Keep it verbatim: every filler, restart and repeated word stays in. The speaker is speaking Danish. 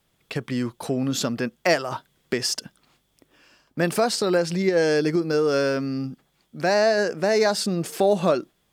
kan blive kronet som den allerbedste. Men først så lad os lige uh, lægge ud med, uh, hvad, hvad er jeres sådan forhold